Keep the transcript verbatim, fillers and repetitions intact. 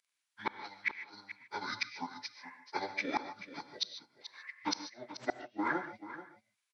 أنا إنترفيرت، أنا انطوائي انطوائي بس بس